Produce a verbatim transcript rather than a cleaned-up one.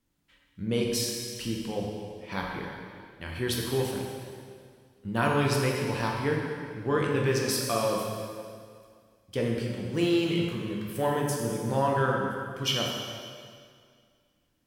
makes people happier. Now, here's the cool thing. Not only does it make people happier, we're in the business of getting people lean, improving their performance, living longer, pushing up